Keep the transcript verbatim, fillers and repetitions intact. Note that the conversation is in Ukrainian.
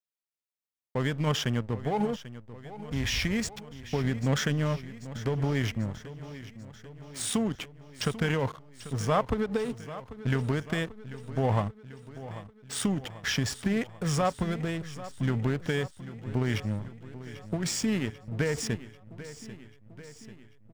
по відношенню до Бога і шість по відношенню до ближнього. Суть чотирьох заповідей – любити Бога. Суть шести заповідей – любити ближнього. Усі десять